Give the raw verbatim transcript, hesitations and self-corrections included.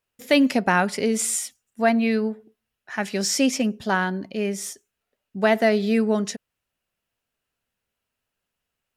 think about is when you have your seating plan is whether you want to